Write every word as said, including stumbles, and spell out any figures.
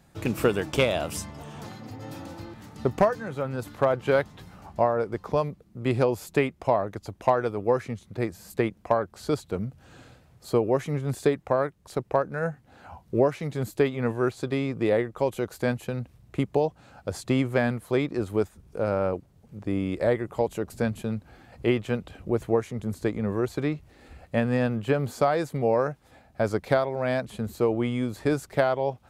for their calves. The partners on this project are the Columbia Hills State Park. It's a part of the Washington State Park system. So Washington State Park's a partner, Washington State University, the Agriculture Extension people. Uh, Steve Van Fleet is with uh, the Agriculture Extension agent with Washington State University. And then Jim Sizemore has a cattle ranch, and so we use his cattle